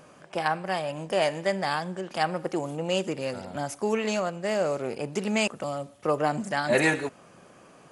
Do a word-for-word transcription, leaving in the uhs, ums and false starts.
Camera எங்கே எந்தெந்த angle camera பற்றி ஒன்றுமே தெரியாது. நான் ஸ்கூல்லேயும் வந்து ஒரு எதுலையுமே ப்ரோக்ராம்ஸ் தான்